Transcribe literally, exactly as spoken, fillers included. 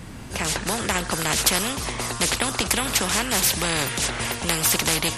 ខាងត្បូងដើមកំណើតចិននៅក្នុងទីក្រុង Johannesburg និងសេចក្តីរាយ